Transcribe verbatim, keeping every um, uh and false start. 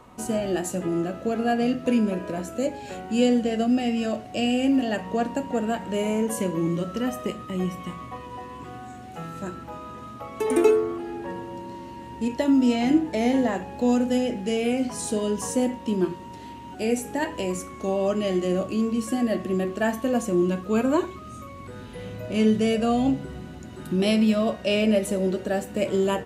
en la segunda cuerda del primer traste y el dedo medio en la cuarta cuerda del segundo traste. Ahí está. Fa. Y también el acorde de sol séptima. Esta es con el dedo índice en el primer traste, la segunda cuerda, el dedo medio en el segundo traste, la